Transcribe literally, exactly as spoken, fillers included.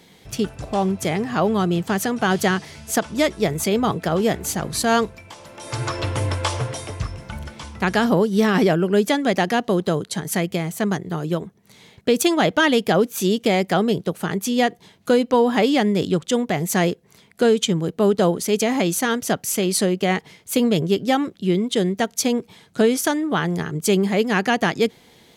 鐵礦井口外面發生爆炸，十一人死亡，九人受傷。大家好，以下係由陸女真為大家報道詳細嘅新聞內容。被稱為巴里九子嘅九名毒販之一，據報喺印尼獄中病逝。據傳媒報道，死者係三十四歲嘅，姓名譯音阮俊德清，佢身患癌症，喺雅加達一